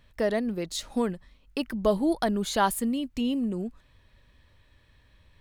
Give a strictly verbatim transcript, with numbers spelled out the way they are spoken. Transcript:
ਕਰਨ ਵਿੱਚ ਹੁਣ ਇੱਕ ਬਹੁ ਅਨੁਸ਼ਾਸਨੀ ਟੀਮ ਨੂੰ